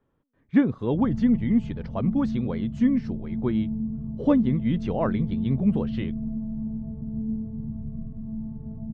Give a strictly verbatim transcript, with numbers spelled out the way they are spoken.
任何未经允许的传播行为均属违规。欢迎与九二零影音工作室